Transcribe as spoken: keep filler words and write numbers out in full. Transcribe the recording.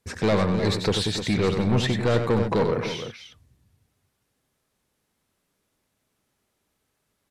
Mezclaban estos estilos de música con covers.